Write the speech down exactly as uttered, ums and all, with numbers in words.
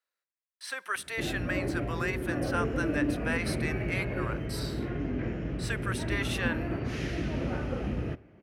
Superstition means a belief in something that's based in ignorance. Superstition